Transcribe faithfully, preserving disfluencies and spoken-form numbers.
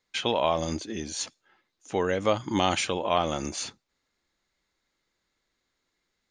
Marshall Islands is "Forever Marshall Islands".